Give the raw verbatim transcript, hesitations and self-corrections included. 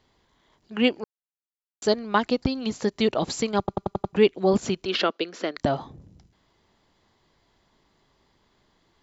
Great Eastern Marketing Institute of Singapore Great World City Shopping Centre.